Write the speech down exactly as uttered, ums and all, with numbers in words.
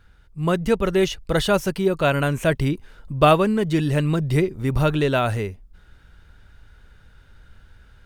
मध्य प्रदेश प्रशासकीय कारणांसाठी बावन्न जिल्ह्यांमध्ये विभागलेला आहे.